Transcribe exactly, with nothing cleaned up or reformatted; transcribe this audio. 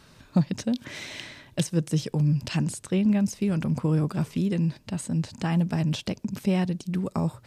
heute. Es wird sich um Tanz drehen ganz viel und um Choreografie, denn das sind deine beiden Steckenpferde, die du auch